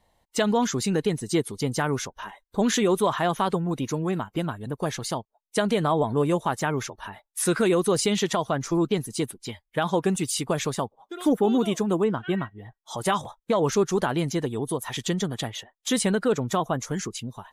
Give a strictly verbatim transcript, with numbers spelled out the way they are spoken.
将光属性的电子界组件加入手牌，同时游作还要发动墓地中威马编码员的怪兽效果，将电脑网络优化加入手牌。此刻游作先是召唤出入电子界组件，然后根据其怪兽效果复活墓地中的威马编码员。好家伙，要我说主打链接的游作才是真正的战神，之前的各种召唤纯属情怀。